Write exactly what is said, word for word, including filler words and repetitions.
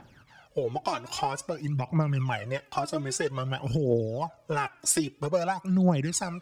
โอ้เมื่อก่อนคอสเปิดอินบ็อกซ์มาใหม่ๆเนี่ยคอสเปิดเมสเซจมาใหม่โอ้โหหลักสิบเบอร์หลักหน่วยด้วยซ้